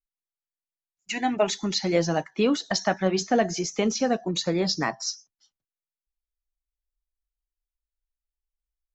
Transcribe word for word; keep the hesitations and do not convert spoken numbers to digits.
Junt amb els consellers electius, està prevista l'existència de consellers nats.